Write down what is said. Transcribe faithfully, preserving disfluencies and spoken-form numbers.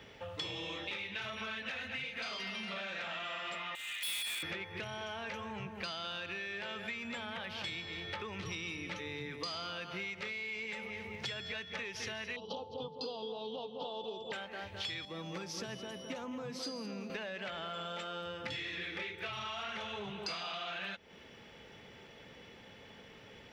कोटि नमन दिगंबरा। विकारोंकार अविनाशी तुम्ही देवाधिदेव, जगत सर्जक प्रलय करता शिवम सत्यम सुंदरा। निर्विकारोंकार